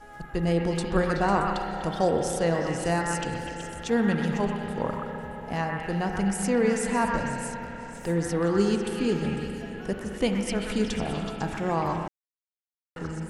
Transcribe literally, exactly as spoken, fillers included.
have been able to bring about the wholesale disaster Germany hoped for. And when nothing serious happens, there is a relieved feeling that the things are futile after all.